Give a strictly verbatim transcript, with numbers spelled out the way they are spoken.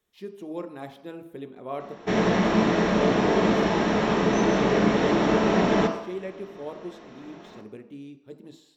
چھِ ژور national film award تہٕ پانٛژھ شیٚیہِ لٹہِ فوربس انڈیہٕچ سیلبریٹی ہتمِس